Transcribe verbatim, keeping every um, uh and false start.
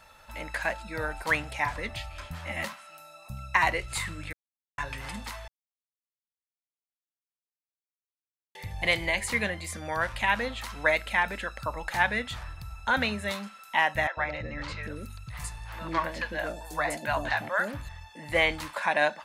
and cut your green cabbage and add it to your salad. And then next you're going to do some more cabbage, red cabbage or purple cabbage. Amazing. Add that right in there too. Move on to the red bell pepper. Then you cut up